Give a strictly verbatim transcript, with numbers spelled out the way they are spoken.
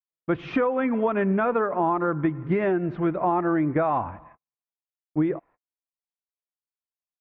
But showing one another honor begins with honoring God. We